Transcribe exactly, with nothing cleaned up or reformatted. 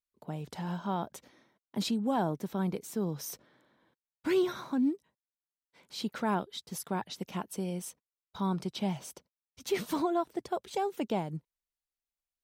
quaved her heart, and she whirled to find its source. Brian! She crouched to scratch the cat's ears, palm to chest. Did you fall off the top shelf again?